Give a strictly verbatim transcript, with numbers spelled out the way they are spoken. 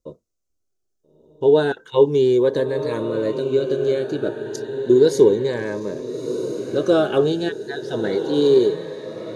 เพราะว่าเขามีวัฒนธรรมอะไรตั้งเยอะตั้งแยะที่แบบดูแล้วสวยงามอ่ะแล้วก็เอาง่ายๆนะสมัยที่